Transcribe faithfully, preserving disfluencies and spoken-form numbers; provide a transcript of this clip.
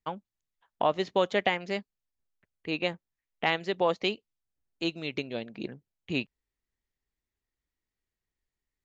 हूँ। ऑफिस पहुंचा टाइम से। ठीक है। टाइम से पहुंचते ही एक मीटिंग ज्वाइन की। ठीक।